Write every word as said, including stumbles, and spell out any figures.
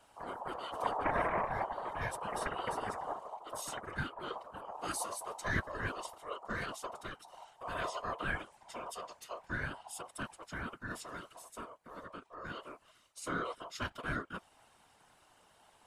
when, when you think about it, right? As Bob Series is, it's super outbuilt, and this is the top rail, this front rail sometimes, and then as you go down, it turns into top rail, sometimes with your autographs around, it's a little bit around, so you can check it out.